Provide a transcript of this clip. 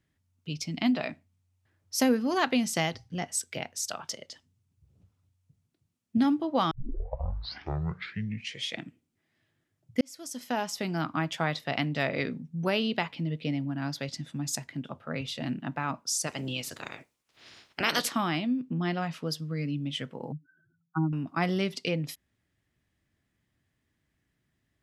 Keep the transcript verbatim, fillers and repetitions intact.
beaten endo. So with all that being said, let's get started. Number one, inflammatory nutrition. This was the first thing that I tried for endo way back in the beginning when I was waiting for my second operation about seven years ago. And at the time, my life was really miserable. Um, I lived in